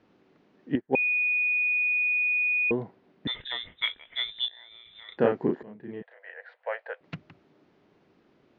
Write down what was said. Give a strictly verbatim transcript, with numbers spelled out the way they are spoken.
if that could continue to be exploited.